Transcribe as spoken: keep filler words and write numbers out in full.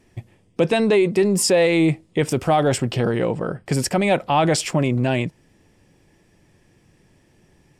But then they didn't say if the progress would carry over because it's coming out August twenty-ninth.